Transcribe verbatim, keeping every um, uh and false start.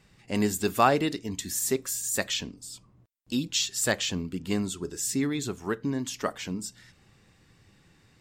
and is divided into six sections. Each section begins with a series of written instructions